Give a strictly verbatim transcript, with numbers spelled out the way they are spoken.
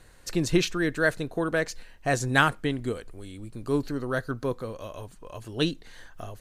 Redskins' history of drafting quarterbacks has not been good. We we can go through the record book of of, of late, of